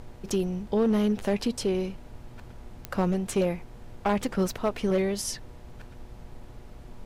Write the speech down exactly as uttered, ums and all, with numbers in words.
eighteen oh nine thirty-two. Comment here. Articles populars.